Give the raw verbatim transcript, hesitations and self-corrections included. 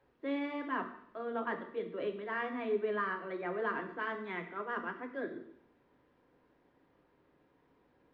เจ้แบบเออเราอาจจะเปลี่ยนตัวเองไม่ได้ในเวลาระยะเวลาอันสั้นไงก็แบบว่าถ้าเกิด